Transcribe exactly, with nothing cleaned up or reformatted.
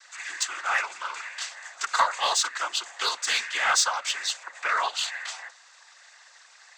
into an idle mode. The car also comes with built-in gas options for barrels.